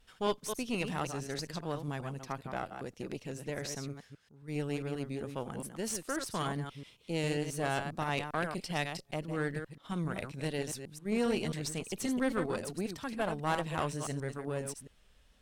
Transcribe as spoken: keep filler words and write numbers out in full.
Well, speaking of houses, there's a couple of them I want to talk about with you because there are some really, really beautiful ones. This first one is uh, by architect Edward Humrick that is really interesting. It's in Riverwoods. We've talked about a lot of houses in Riverwoods